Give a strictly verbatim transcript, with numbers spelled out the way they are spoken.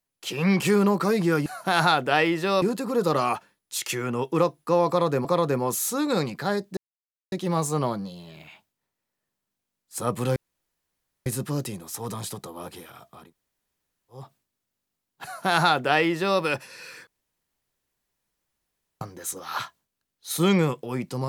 緊急の会議や大丈夫言うてくれたら地球の裏側からでもからでもすぐに帰ってきますのに。サプライズパーティーの相談しとったわけやあり大丈夫なんですわ。すぐおいとま